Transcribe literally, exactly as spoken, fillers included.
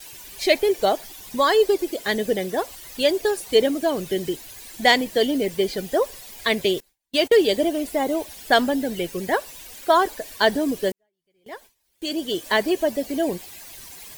Shuttle కాక్ వాయుగతికి అనుగుణంగా ఎంతో స్థిరముగా ఉంటుంది. దాని తొలి నిర్దేశంతో అంటే ఎటు ఎగరవేశారో సంబంధం లేకుండా కార్క్ అధోముఖంగా ఎగిరేలా తిరిగి అదే పద్ధతిలో ఉంటుంది.